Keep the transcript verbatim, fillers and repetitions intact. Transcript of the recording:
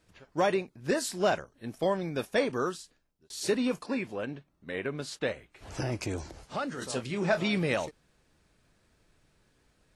writing this letter informing the Fabers the city of Cleveland made a mistake. Thank you. Hundreds of you have emailed